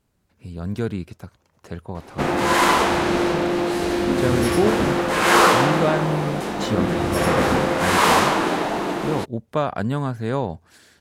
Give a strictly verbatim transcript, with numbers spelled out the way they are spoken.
연결이 이렇게 딱 될 것 같아요. 자, 그리고 중간 지연. 오빠 안녕하세요.